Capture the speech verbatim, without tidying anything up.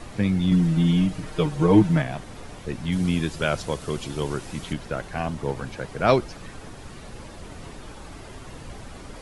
everything you need, the roadmap that you need as basketball coaches over at teach hoops dot com. Go over and check it out.